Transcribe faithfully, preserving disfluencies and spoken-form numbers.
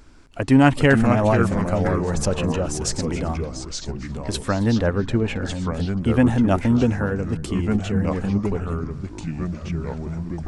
I do not care for my life in a country where such injustice can be done. His friend endeavored to assure him that even had nothing been heard of the key, the jury would have acquitted him.